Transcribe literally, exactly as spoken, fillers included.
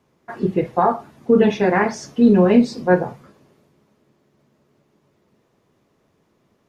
I fer foc, coneixeràs qui no és badoc.